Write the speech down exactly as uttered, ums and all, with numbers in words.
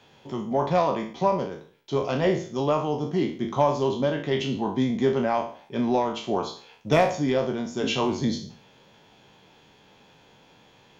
The mortality plummeted to an eighth the level of the peak because those medications were being given out in large force. That's the evidence that shows these